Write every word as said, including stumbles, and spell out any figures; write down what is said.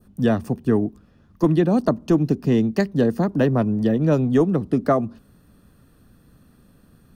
và phục vụ. Cùng với đó tập trung thực hiện các giải pháp đẩy mạnh giải ngân vốn đầu tư công,